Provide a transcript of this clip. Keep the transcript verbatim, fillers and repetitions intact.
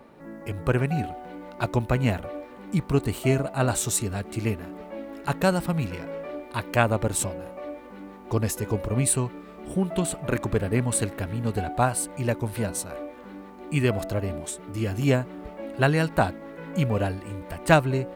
en prevenir, acompañar y proteger a la sociedad chilena, a cada familia, a cada persona. Con este compromiso, juntos recuperaremos el camino de la paz y la confianza y demostraremos día a día la lealtad y moral intachable